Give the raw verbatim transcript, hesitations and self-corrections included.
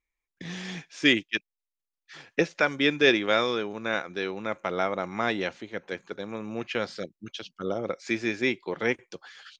Sí, que es también derivado de una de una palabra maya, fíjate, tenemos muchas, eh, muchas palabras. Sí, sí, sí, correcto.